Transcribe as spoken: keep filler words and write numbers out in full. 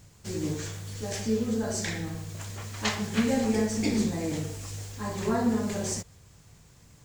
Les tribus del Senyor, a complir l'aliança d'Israel, a lloar el nom del Senyor.